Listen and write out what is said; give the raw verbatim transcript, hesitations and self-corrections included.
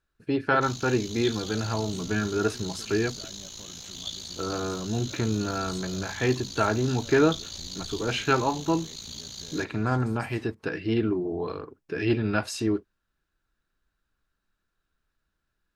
في فعلا فرق كبير ما بينها وما بين المدارس المصرية. آه، ممكن آه، من ناحية التعليم وكده ما تبقاش هي الأفضل، لكنها من ناحية التأهيل والتأهيل النفسي